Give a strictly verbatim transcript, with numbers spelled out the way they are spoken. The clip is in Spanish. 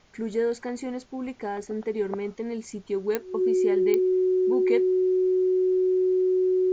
Incluye dos canciones publicadas anteriormente en el sitio web oficial de Bucket,